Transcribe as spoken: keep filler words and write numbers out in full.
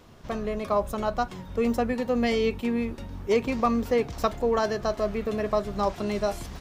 Weapon लेने का option आता, तो इन सभी की तो मैं एक ही एक ही बम से सबको उड़ा देता, तो अभी तो मेरे पास उतना ऑप्शन नहीं था।